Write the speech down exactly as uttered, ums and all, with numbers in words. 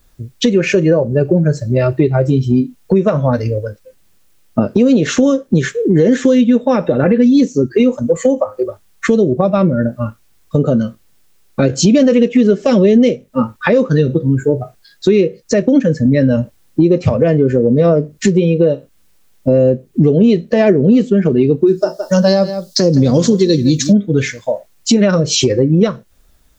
这就涉及到我们在工程层面要对它进行规范化的一个问题啊，因为你说你说人说一句话表达这个意思可以有很多说法，对吧？说的五花八门的啊，很可能啊，即便在这个句子范围内啊，还有可能有不同的说法。所以在工程层面呢，一个挑战就是我们要制定一个呃容易大家容易遵守的一个规范，让大家在描述这个语义冲突的时候尽量写的一样